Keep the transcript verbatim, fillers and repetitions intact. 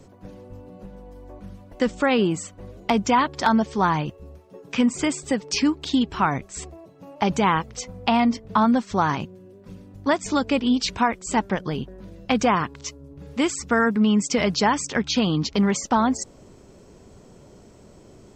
The phrase, adapt on the fly, consists of two key parts, adapt and on the fly. Let's look at each part separately. Adapt. This verb means to adjust or change in response